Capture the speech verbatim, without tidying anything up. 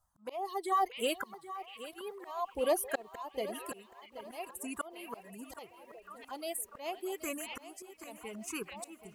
બે હજાર એકમાં ટીમના પુરસ્કર્તા તરીકે નેટ ઝીરોની વરણી થઈ અને સ્પ્રેગે તેની ત્રીજી ચેમ્પિયનશિપ જીતી.